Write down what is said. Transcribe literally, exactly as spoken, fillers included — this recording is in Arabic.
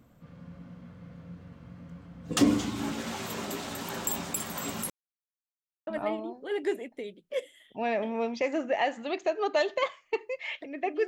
ولا اه الجزء التاني. ومش عايزه اصدمك صدمه ثالثه ان ده الجزء